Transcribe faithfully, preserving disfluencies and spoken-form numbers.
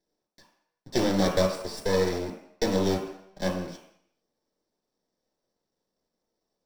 doing my best to stay in the loop and